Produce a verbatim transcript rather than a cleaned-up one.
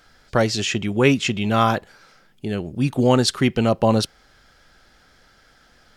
prices. Should you wait? Should you not? You know, week one is creeping up on us.